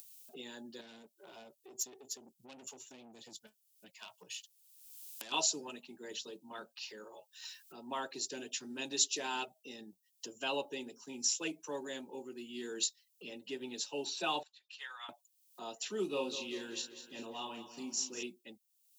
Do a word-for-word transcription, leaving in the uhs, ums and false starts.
and uh, uh, it's a, it's a wonderful thing that has been accomplished. I also want to congratulate Mark Carroll. Uh, Mark has done a tremendous job in developing the Clean Slate program over the years and giving his whole self to Cara uh, through those years and allowing Clean Slate and